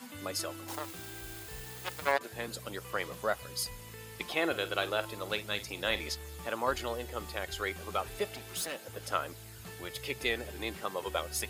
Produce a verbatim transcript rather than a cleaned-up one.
myself. It depends on your frame of reference. The Canada that I left in the late nineteen nineties had a marginal income tax rate of about fifty percent at the time, which kicked in at an income of about sixty